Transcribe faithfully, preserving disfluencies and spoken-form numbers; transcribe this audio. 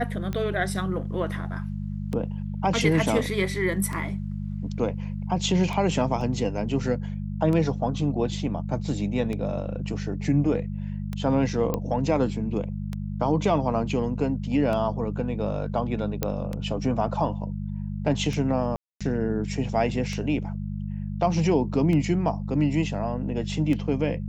他可能都有点想笼络他吧。对，他其实而且他确实也是人才。对，他其实他的想法很简单，就是他因为是皇亲国戚嘛，他自己练那个就是军队，相当于是皇家的军队，然后这样的话呢，就能跟敌人啊或者跟那个当地的那个小军阀抗衡。但其实呢是缺乏一些实力吧。当时就有革命军嘛，革命军想让那个清帝退位，